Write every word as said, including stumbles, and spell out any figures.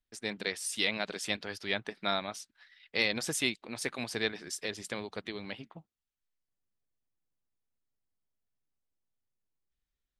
es de entre cien a trescientos estudiantes nada más. Eh, no sé si, no sé cómo sería el, el sistema educativo en México.